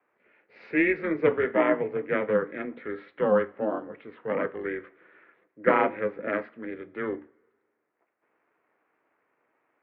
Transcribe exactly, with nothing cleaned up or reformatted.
seasons of revival together into story form, which is what I believe God has asked me to do.